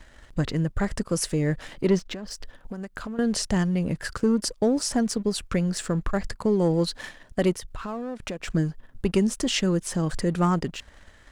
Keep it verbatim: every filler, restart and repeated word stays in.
But in the practical sphere, it is just when the common understanding excludes all sensible springs from practical laws that its power of judgment begins to show itself to advantage.